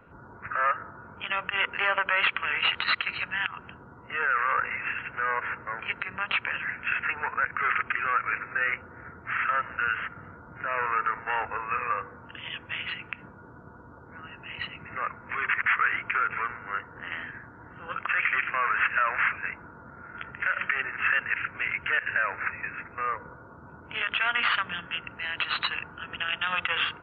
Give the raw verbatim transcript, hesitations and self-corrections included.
Huh? You know, the, the other bass player, you should just kick him out. Yeah, right, he's just an arsehole. He'd be much better. Just think what that group would be like with me, Sanders, Nolan and Martin Lua. Yeah, amazing. Really amazing. Like, we'd be pretty good, wouldn't we? Yeah. Well, particularly if I was healthy. That'd be an incentive for me to get healthy as well. Yeah, Johnny somehow manages to, I mean, I know he does